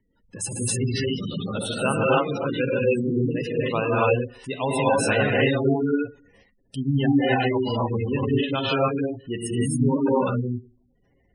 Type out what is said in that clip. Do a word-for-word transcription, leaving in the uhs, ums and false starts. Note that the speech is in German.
Das hat uns hingekriegt. Dann haben wir weil die Außenseiterhole ging ja auch noch in die Flasche, jetzt ist nur